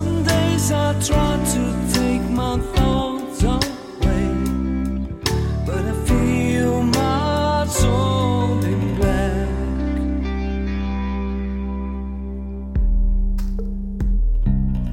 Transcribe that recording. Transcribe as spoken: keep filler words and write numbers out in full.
Days I try to take my thoughts away, but I feel my soul in black.